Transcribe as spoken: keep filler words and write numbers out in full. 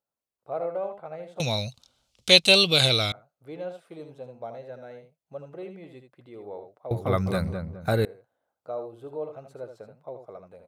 भारताव थानाय समाव पेटेल बहेला वीनास फिल्मजों बानायजानाय मोनब्रै मिउजिक भिडिअ'आव फाव खालामदों आरो गाव जुगल हंसराजजों फाव खालामदों।